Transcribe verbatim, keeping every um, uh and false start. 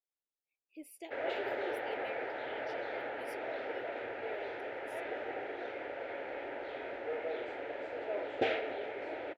His stepmother was the American agent and music reviewer Mary Dickinson.